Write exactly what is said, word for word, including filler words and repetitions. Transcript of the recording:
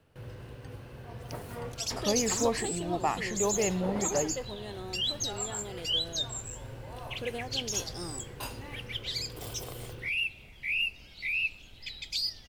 可以说是遗物吧，是留给母女的。 그렇게 하던데, 응.